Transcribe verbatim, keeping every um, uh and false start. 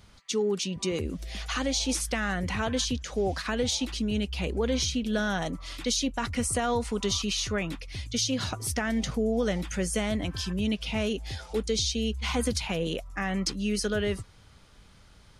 Georgie do? How does she stand? How does she talk? How does she communicate? What does she learn? Does she back herself or does she shrink? Does she stand tall and present and communicate, or does she hesitate and use a lot of